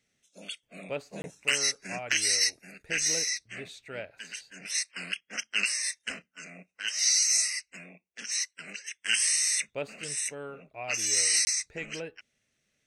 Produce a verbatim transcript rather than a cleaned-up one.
Busting Fur Audio, Piglet Distress. Busting Fur Audio, Piglet